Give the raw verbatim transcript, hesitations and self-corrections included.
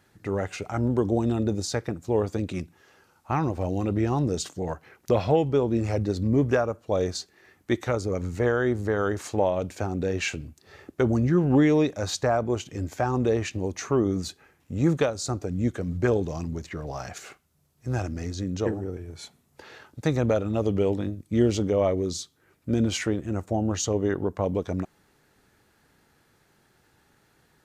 direction. I remember going onto the second floor thinking, I don't know if I want to be on this floor. The whole building had just moved out of place because of a very, very flawed foundation. But when you're really established in foundational truths, you've got something you can build on with your life. Isn't that amazing, Joel? It really is. I'm thinking about another building. Years ago, I was ministering in a former Soviet republic. I'm not